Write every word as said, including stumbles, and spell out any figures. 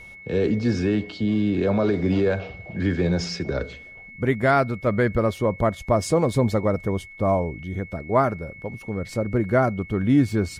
é, e dizer que é uma alegria viver nessa cidade. Obrigado também pela sua participação. Nós vamos agora até o Hospital de Retaguarda. Vamos conversar. Obrigado, doutor Lísias.